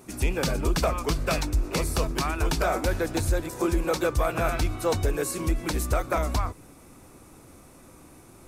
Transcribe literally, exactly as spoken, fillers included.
The thing that I load down, go down. What's up, baby, go down. Whether they said the calling no get banana. Big top, then they see make me the stagger.